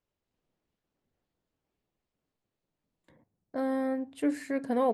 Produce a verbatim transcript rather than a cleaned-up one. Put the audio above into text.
嗯，就是可能我